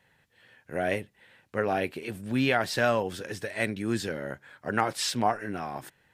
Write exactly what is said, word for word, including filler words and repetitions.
right? But like, if we ourselves as the end user are not smart enough